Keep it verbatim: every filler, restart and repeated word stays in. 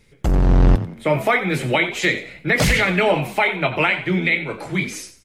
So I'm fighting this white chick. Next thing I know, I'm fighting a black dude named Raquise.